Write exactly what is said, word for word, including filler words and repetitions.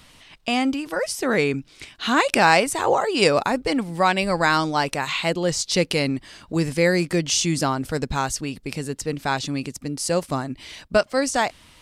Anniversary. Hi guys, how are you? I've been running around like a headless chicken with very good shoes on for the past week because it's been Fashion Week. It's been so fun. But first, I